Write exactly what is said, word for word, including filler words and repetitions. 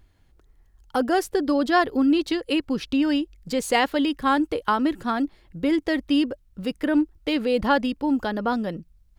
अगस्त दो ज्हार उन्नी च एह् पुश्टी होई जे सैफ अली खान ते आमिर खान बिल तरतीब विक्रम ते वेधा दी भूमका नभाङन।